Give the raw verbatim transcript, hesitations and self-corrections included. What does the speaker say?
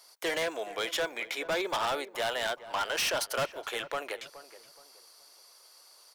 तिने मुंबईच्या मिठीबाई महाविद्यालयात मानसशास्त्रात उखेलपण घेतलं.